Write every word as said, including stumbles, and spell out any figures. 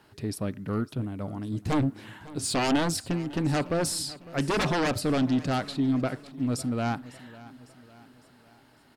taste like dirt, and I don't want to eat them. Saunas can, can help us. I did a whole episode on detox. You can go back and listen to that.